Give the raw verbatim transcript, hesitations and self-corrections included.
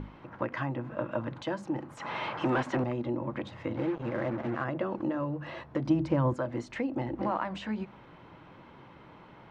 what kind of, of, of adjustments he must have made in order to fit in here. And, and I don't know the details of his treatment. Well, I'm sure you...